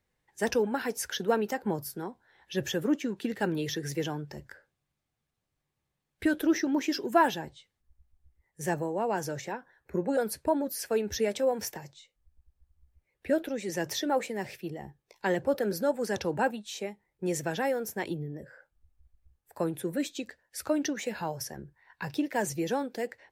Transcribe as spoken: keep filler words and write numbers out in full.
Zaczął machać skrzydłami tak mocno, że przewrócił kilka mniejszych zwierzątek. Piotrusiu, musisz uważać! Zawołała Zosia, próbując pomóc swoim przyjaciołom wstać. Piotruś zatrzymał się na chwilę, ale potem znowu zaczął bawić się, nie zważając na innych. W końcu wyścig skończył się chaosem, a kilka zwierzątek